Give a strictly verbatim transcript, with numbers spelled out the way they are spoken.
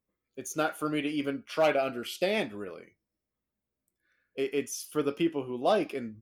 it's not for me to even try to understand, really. It, it's for the people who like and